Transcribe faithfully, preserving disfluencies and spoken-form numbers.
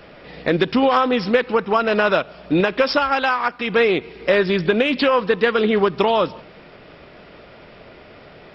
And the two armies met with one another. Nakasa ala aqibayn, as is the nature of the devil, he withdraws.